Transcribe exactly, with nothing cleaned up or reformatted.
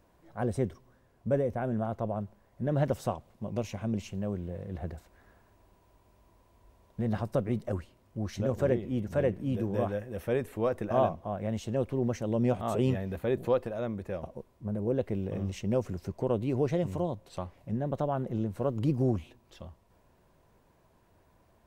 على صدره، بدا يتعامل معاه طبعا، انما هدف صعب ما اقدرش احمل الشناوي الهدف لان حطها بعيد قوي، والشناوي فرد ايده فرد ايده ده, ده, ده فرد في وقت القلم. اه اه يعني الشناوي طوله ما شاء الله مية وواحد وتسعين، آه يعني ده فرد في وقت القلم بتاعه. آه ما انا بقول لك الشناوي في الكره دي هو شال انفراد، صح، انما طبعا الانفراد جه جول، صح.